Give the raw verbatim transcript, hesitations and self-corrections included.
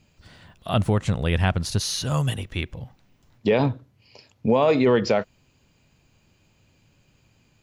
Unfortunately, it happens to so many people. Yeah. Well, you're exactly